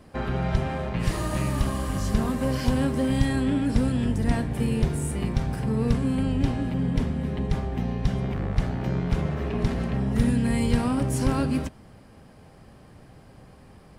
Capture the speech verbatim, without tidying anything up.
Jag behövde en hundradel sekund. Nu när jag har tagit